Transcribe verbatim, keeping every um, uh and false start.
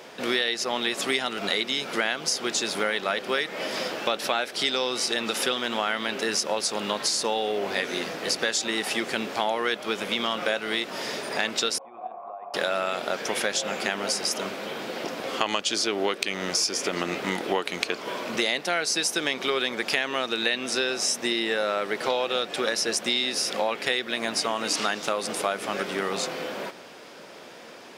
Weigh is only three hundred eighty grams, which is very lightweight, but five kilos in the film environment is also not so heavy, especially if you can power it with a V-mount battery and just use it like a, a professional camera system. How much is a working system and working kit? The entire system, including the camera, the lenses, the uh, recorder, two S S Ds, all cabling and so on, is nine thousand five hundred euros.